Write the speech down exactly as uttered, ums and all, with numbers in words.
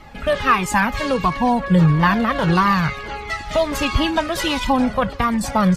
เครือข่ายสาธารณูปโภคหนึ่งล้านล้านดอลลาร์กรมสิทธิมนุษยชนกดดันสปอน